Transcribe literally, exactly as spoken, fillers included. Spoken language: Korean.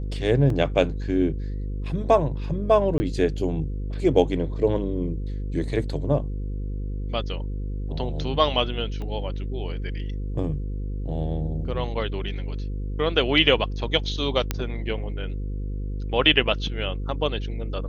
걔는 약간 그 한방 한방으로 이제 좀 크게 먹이는 그런 유의 캐릭터구나. 맞아. 보통 두 방 어, 맞으면 죽어가지고 애들이 응. 어, 그런 걸 노리는 거지. 그런데 오히려 막 저격수 같은 경우는 머리를 맞추면 한 번에 죽는다던가